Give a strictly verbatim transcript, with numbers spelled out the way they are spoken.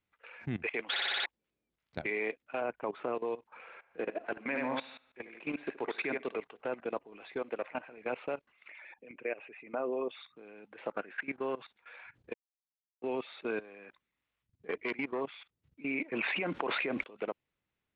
hmm. de genocidio, claro. que ha causado eh, al menos el quince por ciento del total de la población de la Franja de Gaza, entre asesinados, eh, desaparecidos, eh, eh, heridos, y el cien por ciento de la